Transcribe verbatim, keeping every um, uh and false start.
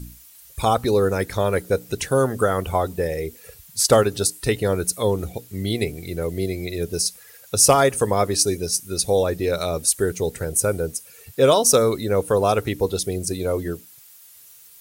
popular and iconic that the term Groundhog Day started just taking on its own meaning, you know, meaning, you know, this, aside from obviously this, this whole idea of spiritual transcendence, it also, you know, for a lot of people just means that, you know, you're,